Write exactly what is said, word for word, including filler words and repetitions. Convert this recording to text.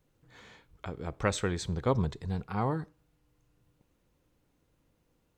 a, a press release from the government, in an hour,